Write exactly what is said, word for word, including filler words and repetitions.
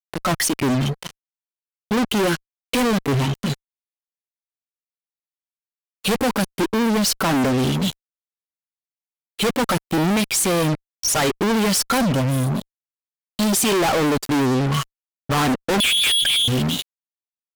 kaksikymmentä. Lukija Ella Pyhältä. Hepokatti Uljas Kandoliini. Hepokatti nimekseen sai Uljas Kandoliini. Ei sillä ollut viulua, vaan omiini.